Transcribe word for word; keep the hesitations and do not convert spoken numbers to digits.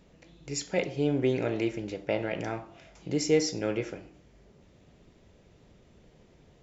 despite him being on leave in Japan right now this year's no different